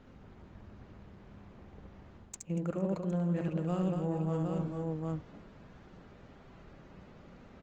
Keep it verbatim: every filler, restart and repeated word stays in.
Игрок номер два Вова. Вова.